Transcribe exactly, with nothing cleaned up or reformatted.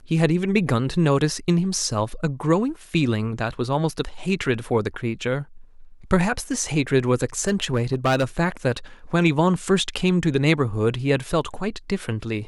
He had even begun to notice in himself a growing feeling that was almost of hatred for the creature. Perhaps this hatred was accentuated by the fact that when Yvonne first came to the neighborhood he had felt quite differently.